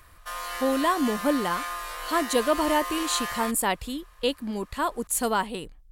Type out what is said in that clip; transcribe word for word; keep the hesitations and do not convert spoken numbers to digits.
होला मोहल्ला हा जगभरातील शीखांसाठी एक मोठा उत्सव आहे.